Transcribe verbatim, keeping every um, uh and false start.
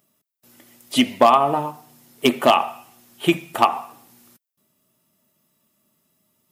Cibala Eka Hikka.